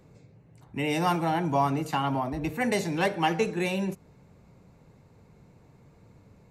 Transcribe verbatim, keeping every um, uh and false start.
నేను ఏదో అనుకున్నాను కానీ బాగుంది, చాలా బాగుంది. Different taste, like multi grains